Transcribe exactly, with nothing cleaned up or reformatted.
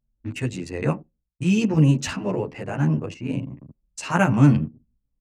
읽혀지세요? 이분이 참으로 대단한 것이 사람은